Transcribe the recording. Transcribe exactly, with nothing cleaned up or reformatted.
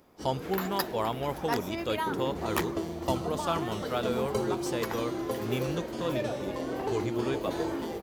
সম্পূৰ্ণ পৰামৰ্শৱলী তথ্য আৰু সম্প্ৰচাৰ মন্ত্ৰালয়ৰ ৱেবছাইটৰ নিম্নোক্ত লিংকত পঢ়িবলৈ পাব।